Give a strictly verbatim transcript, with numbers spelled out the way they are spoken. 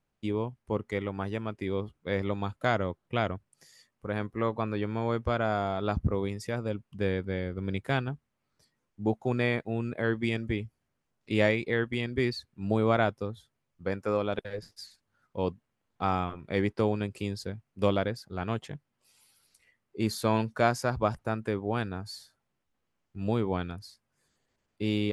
llamativo, porque lo más llamativo es lo más caro, claro. Por ejemplo, cuando yo me voy para las provincias del- de, de Dominicana, busco un, e- un Airbnb y hay Airbnbs muy baratos, veinte dólares o um, he visto uno en quince dólares la noche y son casas bastante buenas, muy buenas.